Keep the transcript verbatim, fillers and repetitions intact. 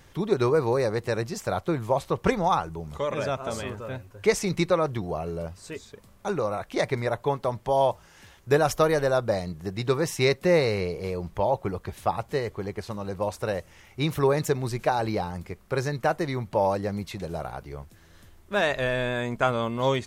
studio dove voi avete registrato il vostro primo album. Corretto. Esattamente. Che si intitola Dual. Sì. sì. Allora, chi è che mi racconta un po' della storia della band, di dove siete e, e un po' quello che fate, quelle che sono le vostre influenze musicali anche? Presentatevi un po' agli amici della radio. Beh, eh, intanto noi